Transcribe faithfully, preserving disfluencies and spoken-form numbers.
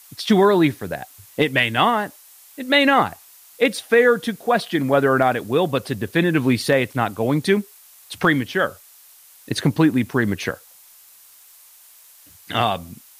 It's too early for that. It may not. It may not. It's fair to question whether or not it will, but to definitively say it's not going to, it's premature. It's completely premature. Um,